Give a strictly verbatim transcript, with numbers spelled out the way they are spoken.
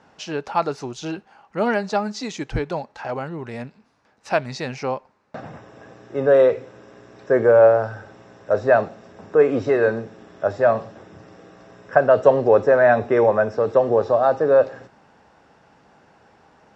是他的组织仍然将继续推动台湾入联。蔡明宪说：“因为这个老实讲，对一些人老实讲，看到中国这样给我们说，中国说啊这个。”